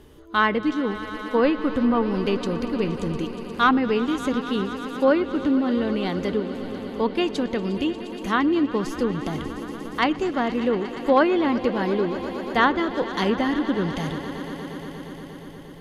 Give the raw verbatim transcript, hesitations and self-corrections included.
ఆ అడవిలో కోయి కుటుంబం ఉండే చోటుకు వెళుతుంది. ఆమె వెళ్లేసరికి కోయి కుటుంబంలోని అందరూ ఒకే చోట ఉండి ధాన్యం కోస్తూ ఉంటారు. అయితే వారిలో కోయి లాంటి వాళ్ళు దాదాపు ఐదారుగురుంటారు.